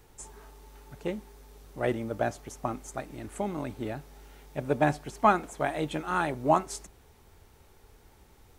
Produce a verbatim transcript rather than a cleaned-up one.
Okay, rating the best response slightly informally here. If the best response where agent I wants to